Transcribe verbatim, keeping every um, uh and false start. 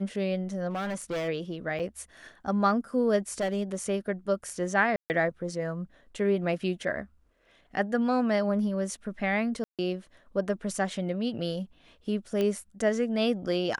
entry into the monastery, he writes, a monk who had studied the sacred books desired, I presume, to read my future. At the moment when he was preparing to leave with the procession to meet me, he placed designately